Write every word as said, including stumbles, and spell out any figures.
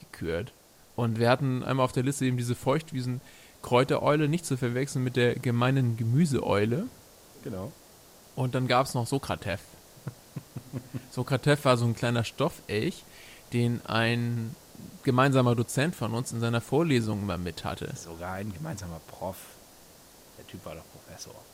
gekürt. Und wir hatten einmal auf der Liste eben diese Feuchtwiesen-Kräutereule, nicht zu verwechseln mit der gemeinen Gemüseeule. Genau. Und dann gab es noch Sokratev. Sokratev war so ein kleiner Stoffelch, den ein gemeinsamer Dozent von uns in seiner Vorlesung immer mit hatte. Sogar ein gemeinsamer Prof. Der Typ war doch Professor.